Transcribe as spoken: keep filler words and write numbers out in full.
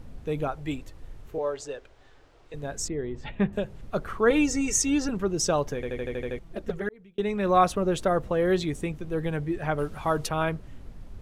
they got beat four zip in that series. A crazy season for the Celtics. At the very beginning, they lost one of their star players. You think that they're going to have a hard time